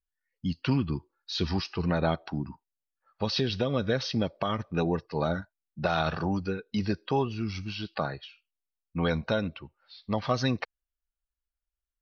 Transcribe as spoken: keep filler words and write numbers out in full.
e tudo se vos tornará puro. Vocês dão a décima parte da hortelã, da arruda e de todos os vegetais. No entanto, não fazem